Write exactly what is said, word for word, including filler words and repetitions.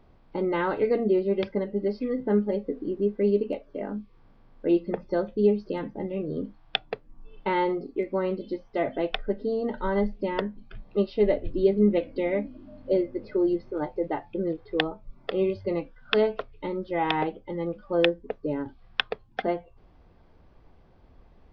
And now what you're going to do is you're just going to position this someplace that's easy for you to get to, where you can still see your stamps underneath. And you're going to just start by clicking on a stamp. Make sure that V as in Victor is the tool you've selected. That's the move tool. And you're just going to click and drag and then close the stamp. Click